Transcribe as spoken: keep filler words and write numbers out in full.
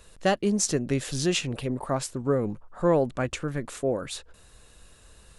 That instant the physician came across the room, hurled by terrific force.